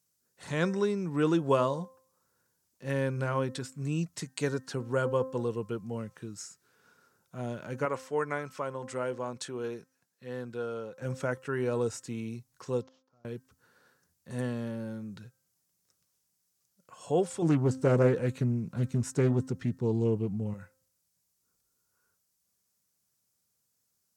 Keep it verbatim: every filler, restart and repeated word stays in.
handling really well. And now I just need to get it to rev up a little bit more because uh, I got a four nine final drive onto it and uh, M Factory L S D clutch type. And hopefully with that, I, I can I can stay with the people a little bit more.